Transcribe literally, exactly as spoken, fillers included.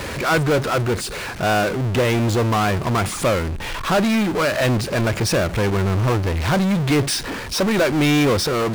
I've got I've got uh, games on my on my phone. How do you and and like I said, I play when I'm on holiday. How do you get somebody like me or so,